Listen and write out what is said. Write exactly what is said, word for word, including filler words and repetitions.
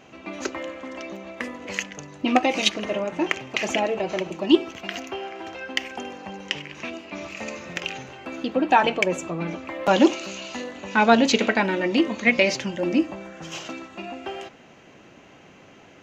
నిమ్మకాయ పిండుకున్న తర్వాత ఒకసారి ఇలా కలుపుకొని ఇప్పుడు తాలింపు వేసుకోవాలి. ఆవాలు ఆవాలు చిటపట అనాలండి, అప్పుడే టేస్ట్ ఉంటుంది.